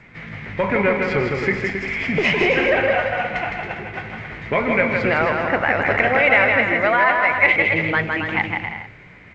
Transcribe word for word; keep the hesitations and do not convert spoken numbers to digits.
Welcome to episode sixteen. Welcome to episode... No, because I was looking away now because you were laughing.